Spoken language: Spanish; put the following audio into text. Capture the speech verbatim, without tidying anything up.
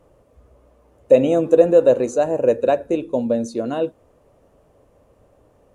Tenía un tren de aterrizaje retráctil convencional